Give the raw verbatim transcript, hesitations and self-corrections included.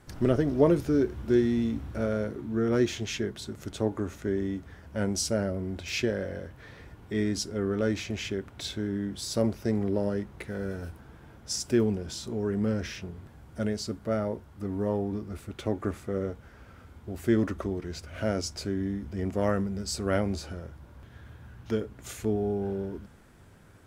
I mean, I think one of the, the uh, relationships that photography and sound share is a relationship to something like uh, stillness or immersion. And it's about the role that the photographer or field recordist has to the environment that surrounds her. That for